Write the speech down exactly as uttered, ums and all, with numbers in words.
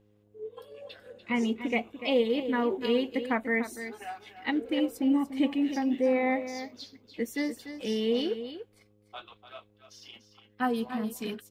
I need to get eight. Now eight, the cover's empty, so I'm not taking from there. This is eight. Oh, you can see it.